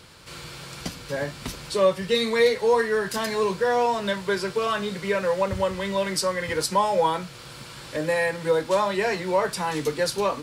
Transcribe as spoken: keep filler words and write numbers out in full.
Okay? So if you're gaining weight or you're a tiny little girl and everybody's like, well, I need to be under a one to one wing loading, so I'm going to get a small one. And then be like, well, yeah, you are tiny, but guess what?